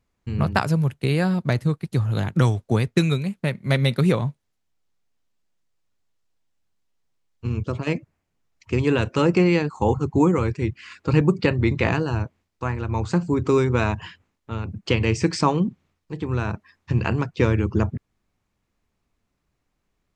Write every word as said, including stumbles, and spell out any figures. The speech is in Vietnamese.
Nó Ừ. tạo ra một cái ờ, bài thơ cái kiểu là đầu cuối tương ứng ấy. Mày mày, mày có hiểu không? Ừ, tao thấy kiểu như là tới cái khổ thơ cuối rồi thì tôi thấy bức tranh biển cả là toàn là màu sắc vui tươi và ờ, tràn đầy sức sống. Nói chung là hình ảnh mặt trời được lặp